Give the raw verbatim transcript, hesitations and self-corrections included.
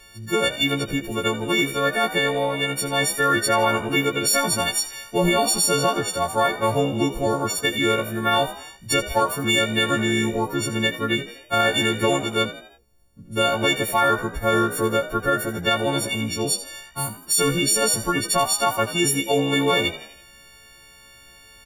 Even the people that don't believe, they're like, okay, well, I mean, it's a nice fairy tale, I don't believe it, but it sounds nice. Well, he also says other stuff, right? The whole loophole or spit you out of your mouth, depart from me, I never knew you, workers of iniquity, uh, you know, go into the, the lake of fire prepared for the, prepared for the devil and his angels. Um, so he says some pretty tough stuff, like he's the only way.